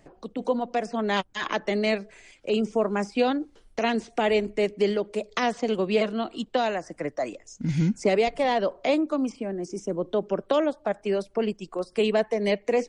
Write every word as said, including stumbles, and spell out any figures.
tú como persona a tener información transparente de lo que hace el gobierno y todas las secretarías. Uh-huh. Se había quedado en comisiones y se votó por todos los partidos políticos que iba a tener tres